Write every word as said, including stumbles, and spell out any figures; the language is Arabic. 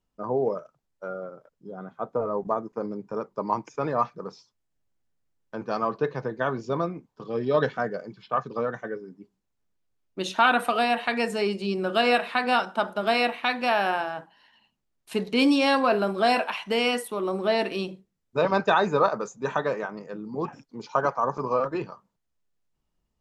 هو آه يعني حتى لو بعد ت- من ثلاث، طب ما انت ثانيه واحده بس. انت انا قلت لك هترجعي بالزمن تغيري حاجه، انت مش هتعرفي تغيري حاجه زي دي. مش هعرف اغير حاجة زي دي. نغير حاجة، طب نغير حاجة في الدنيا، ولا نغير احداث، ولا نغير ايه؟ زي ما انت عايزه بقى، بس دي حاجه يعني الموت مش حاجه تعرفي تغيريها.